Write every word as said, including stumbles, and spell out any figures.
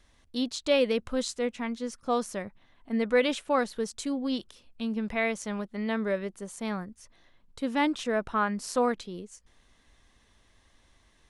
Each day they pushed their trenches closer, and the British force was too weak, in comparison with the number of its assailants, to venture upon sorties.